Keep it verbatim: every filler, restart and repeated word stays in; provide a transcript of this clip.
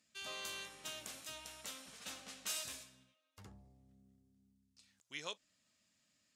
We hope